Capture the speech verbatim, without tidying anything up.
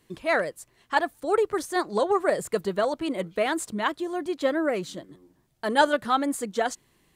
carrots had a forty percent lower risk of developing advanced macular degeneration. Another common suggestion